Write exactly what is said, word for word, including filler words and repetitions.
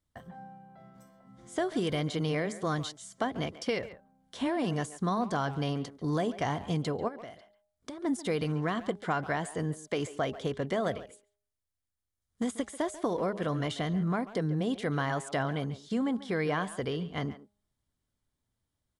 Soviet engineers launched Sputnik two, carrying a small dog named Laika into orbit, demonstrating rapid progress in space-flight capabilities. The successful orbital mission marked a major milestone in human curiosity and